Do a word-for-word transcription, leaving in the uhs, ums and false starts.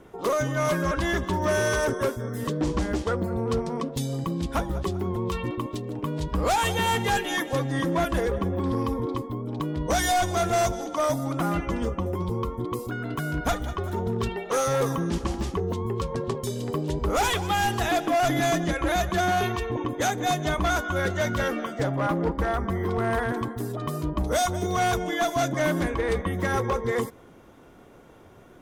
onye ọzọ n'ikuwe kwesịrị ikwu n'ekwe m onye je n'igbo gị igbo na-ekwu onye nwere okwu ka okwu na-atụ igbo onye ma na-ebe onye jere eje ya ga-eje matụ eje ka mmijebe akwụka m iwe egwu egwu ya nwoke mere eriga nwoke